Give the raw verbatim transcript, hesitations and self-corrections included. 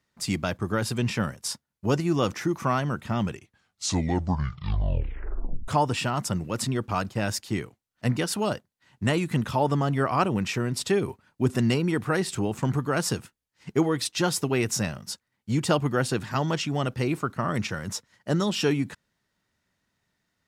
To you by Progressive Insurance. Whether you love true crime or comedy, celebrity, you know. Call the shots on what's in your podcast queue. And guess what? Now you can call them on your auto insurance too with the Name Your Price tool from Progressive. It works just the way it sounds. You tell Progressive how much you want to pay for car insurance, and they'll show you.